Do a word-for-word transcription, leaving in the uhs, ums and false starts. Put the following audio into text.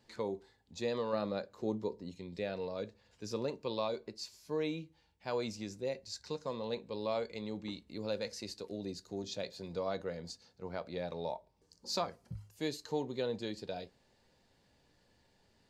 cool Jamarama chord book that you can download. There's a link below. It's free. How easy is that? Just click on the link below and you'll be you'll have access to all these chord shapes and diagrams. It'll help you out a lot. So, first chord we're going to do today.